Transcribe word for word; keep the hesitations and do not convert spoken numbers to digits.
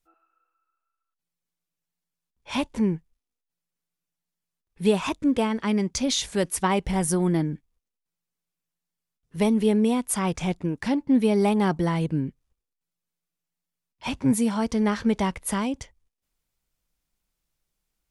Hätten. Wir hätten gern einen Tisch für zwei Personen. Wenn wir mehr Zeit hätten, könnten wir länger bleiben. Hätten Sie heute Nachmittag Zeit?